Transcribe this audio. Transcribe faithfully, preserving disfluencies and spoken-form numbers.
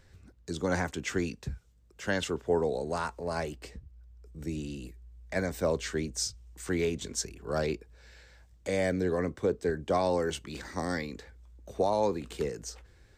is going to have to treat transfer portal a lot like the N F L treats free agency, right? And they're going to put their dollars behind quality kids